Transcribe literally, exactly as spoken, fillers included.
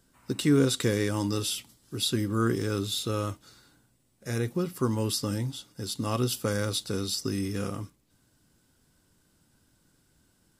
The Q S K on this receiver is uh, adequate for most things. It's not as fast as the uh,